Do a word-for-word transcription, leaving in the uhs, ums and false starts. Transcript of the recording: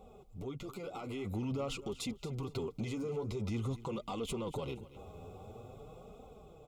বৈঠকের আগে গুরুদাস ও চিত্তব্রত নিজেদের মধ্যে দীর্ঘক্ষণ আলোচনা করেন।